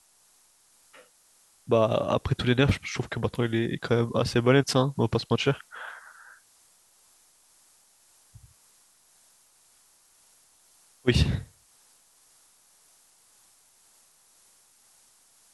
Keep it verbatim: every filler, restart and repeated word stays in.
Bah, après tous les nerfs, je trouve que maintenant il est quand même assez balèze, hein, on va pas se mentir. Oui.